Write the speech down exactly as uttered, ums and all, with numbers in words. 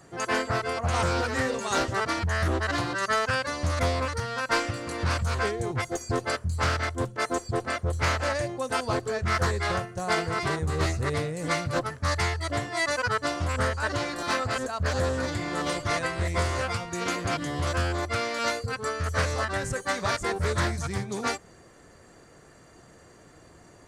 Bora, Márcio, Danilo, Márcio. Eu. Ei, quando acreditei totalmente em você, amigo, quando se apaixona, não quero nem saber. Só pensa que vai ser feliz e nunca